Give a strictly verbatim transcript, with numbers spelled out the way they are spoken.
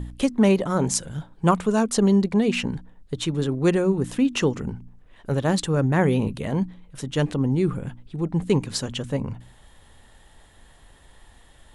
Kit made answer, not without some indignation, that she was a widow with three children, and that as to her marrying again, if the gentleman knew her, he wouldn't think of such a thing.